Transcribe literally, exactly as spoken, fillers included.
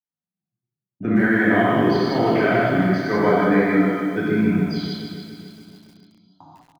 The Marianopolis College athletes go by the name The Demons.